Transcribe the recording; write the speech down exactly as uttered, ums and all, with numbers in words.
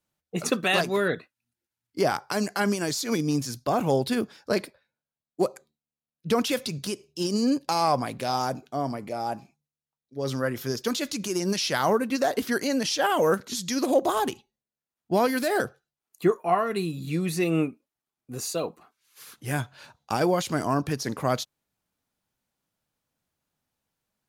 It's a bad like, word. Yeah. I, I mean, I assume he means his butthole too. Like, what? Don't you have to get in? Oh my God. Oh my God. Wasn't ready for this. Don't you have to get in the shower to do that? If you're in the shower, just do the whole body while you're there. You're already using the soap. Yeah. I wash my armpits and crotch